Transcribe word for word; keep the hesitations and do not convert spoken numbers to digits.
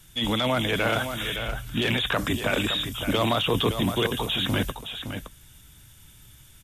De ninguna manera bienes capitales, sino más otro tipo de cosas que me